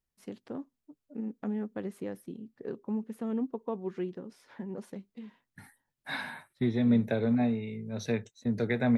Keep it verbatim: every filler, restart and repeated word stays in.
¿cierto? Mm, A mí me parecía así, que como que estaban un poco aburridos, no sé. Sí, se Mm, inventaron ahí, no sé, siento que también